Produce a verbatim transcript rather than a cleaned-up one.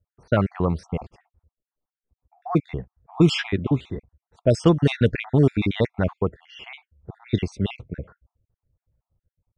с ангелом смерти. Боги, высшие духи, способные напрямую влиять на ход вещей в мире смертных.